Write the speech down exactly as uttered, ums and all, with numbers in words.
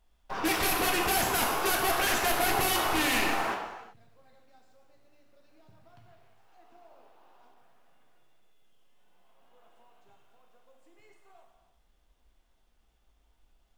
Il colpo di testa, Marco Fresca tra i ponti. Ancora Cambiasso, la mette dentro, Deviano, parte e gol. Ancora Foggia, Foggia col sinistro.